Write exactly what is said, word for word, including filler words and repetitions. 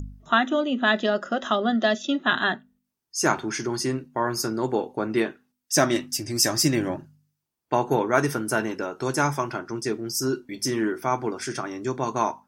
华州立法者可讨论的新法案。西雅图市中心 Barnes and Noble 关店。下面请听详细内容。包括 Redfin 在内的多家房产中介公司于近日发布了市场研究报告，